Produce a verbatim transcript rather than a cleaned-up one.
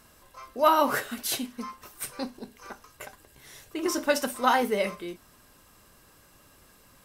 Whoa, God, you. God. I think you're supposed to fly there, dude.